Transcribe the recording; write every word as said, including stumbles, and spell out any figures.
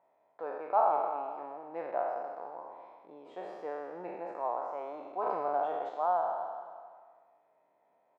той пікап, який не вдався до того. І щось в них не склалося. І потім вона вже пішла